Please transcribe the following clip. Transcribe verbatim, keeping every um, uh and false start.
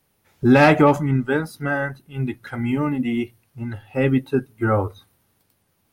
Lack of investment in the community inhibited growth.